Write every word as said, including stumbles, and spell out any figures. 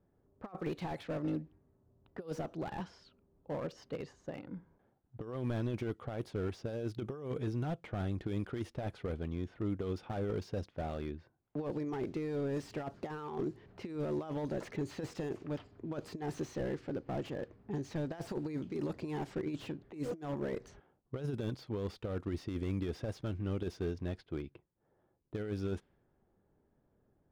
property tax revenue goes up less or stays the same. Borough Manager Kreitzer says the borough is not trying to increase tax revenue through those higher assessed values. What we might do is drop down to a level that's consistent with what's necessary for the budget. And so that's what we would be looking at for each of these mill rates. Residents will start receiving the assessment notices next week. There is a